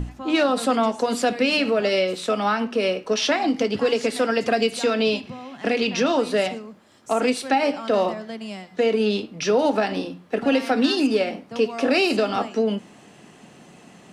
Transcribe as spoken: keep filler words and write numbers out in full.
Io sono consapevole, sono anche cosciente di quelle che sono le tradizioni religiose. Ho rispetto per i giovani, per quelle famiglie che credono appunto